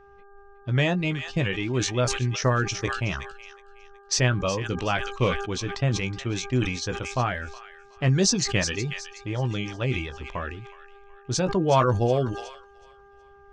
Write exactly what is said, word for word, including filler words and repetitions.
A man named Kennedy was left in charge of the camp. Sambo, the black cook, was attending to his duties at the fire, and Missus Kennedy, the only lady of the party, was at the water hole